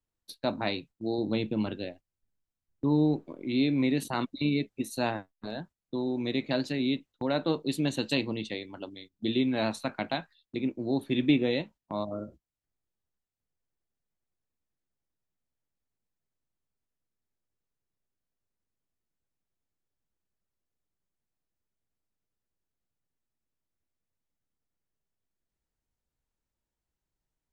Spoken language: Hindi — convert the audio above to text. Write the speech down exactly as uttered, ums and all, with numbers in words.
उसका भाई वो वहीं पे मर गया। तो ये मेरे सामने ये किस्सा है। तो मेरे ख्याल से ये थोड़ा तो इसमें सच्चाई होनी चाहिए, मतलब मैं बिल्ली ने रास्ता काटा लेकिन वो फिर भी गए। और